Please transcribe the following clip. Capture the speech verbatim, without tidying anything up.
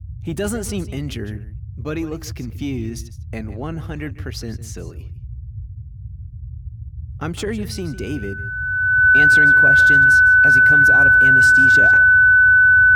He doesn't seem injured, but he looks confused and one hundred percent silly. I'm sure you've seen David answering questions as he comes out of anesthesia